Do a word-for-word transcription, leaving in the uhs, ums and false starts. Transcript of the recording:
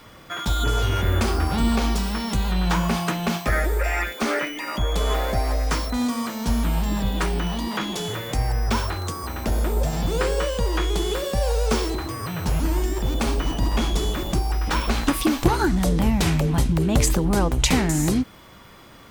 If you wanna learn what makes the world turn,